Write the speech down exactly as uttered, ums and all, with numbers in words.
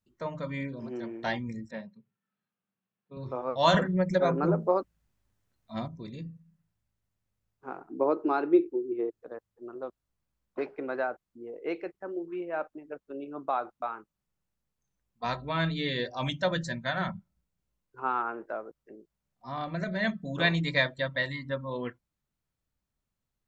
देखता हूँ कभी मतलब हम्म। टाइम मिलता है तो तो बहुत और मतलब अच्छा, आपको। मतलब बहुत। हाँ बोलिए। हाँ, बहुत मार्मिक मूवी है एक तरह से, मतलब देख के मजा आती है। एक अच्छा मूवी है, आपने अगर सुनी हो, बागबान। बागवान, ये अमिताभ बच्चन का ना। हाँ, अमिताभ बच्चन। हाँ मतलब मैंने पूरा तो नहीं देखा है, क्या पहले जब वो